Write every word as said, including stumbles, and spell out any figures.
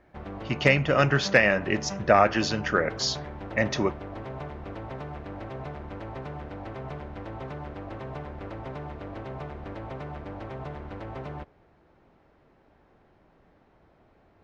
He came to understand its dodges and tricks, and to